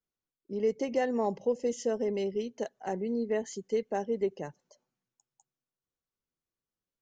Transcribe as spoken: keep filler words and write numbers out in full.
Il est également professeur émérite à l'Université Paris-Descartes.